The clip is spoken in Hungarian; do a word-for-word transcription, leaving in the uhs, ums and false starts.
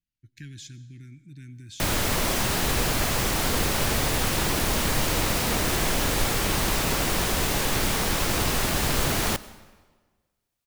Kevesebb a rendes.